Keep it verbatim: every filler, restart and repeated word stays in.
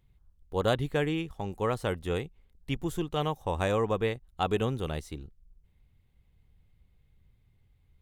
পদাধিকাৰী শংকৰাচাৰ্যই টিপু চুলতানক সহায়ৰ বাবে আবেদন জনাইছিল।